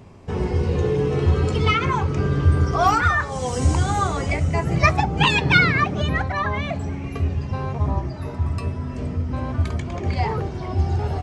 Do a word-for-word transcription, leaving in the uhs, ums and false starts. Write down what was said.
¡Claro! ¡Oh, no! Ya casi... ¡La serpiente! ¡Aquí otra vez!